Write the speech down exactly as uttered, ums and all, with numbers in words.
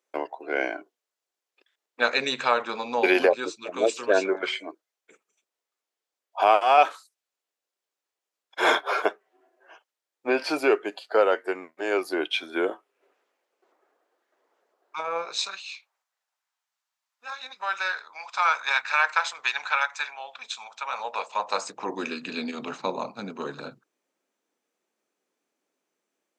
Demek oluyor yani. Ya en iyi kardiyonun ne olduğunu biliyorsundur. Konuşturmuşsun. Kendi başına. Ha. Ne çiziyor peki karakterini? Ne yazıyor, çiziyor? Ee, şey... Ya yine böyle muhtemelen... Yani karakter şimdi benim karakterim olduğu için muhtemelen o da fantastik kurguyla ilgileniyordur falan. Hani böyle...